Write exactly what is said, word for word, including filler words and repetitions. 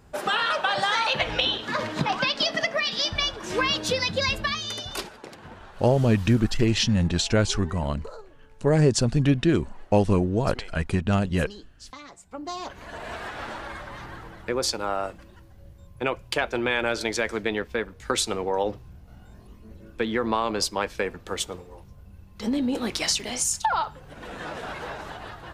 Mom, I love even me. Hey, thank you for the great evening. Great chilaquiles, bye. All my dubitation and distress were gone, for I had something to do, although what I could not yet. Hey, listen, uh, I know Captain Man hasn't exactly been your favorite person in the world, but your mom is my favorite person in the world. Didn't they meet like yesterday? Stop.